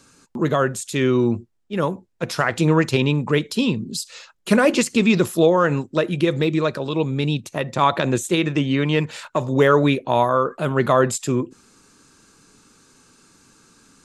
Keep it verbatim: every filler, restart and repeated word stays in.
regards to, you know, attracting and retaining great teams. Can I just give you the floor and let you give maybe like a little mini TED Talk on the State of the Union of where we are in regards to